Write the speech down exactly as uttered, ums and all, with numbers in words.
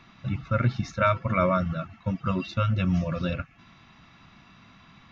y fue registrada por la banda, con producción de Moroder.